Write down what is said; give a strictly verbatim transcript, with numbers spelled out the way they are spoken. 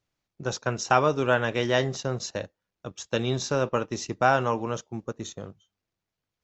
Descansava durant aquell any sencer, abstenint-se de participar en algunes competicions.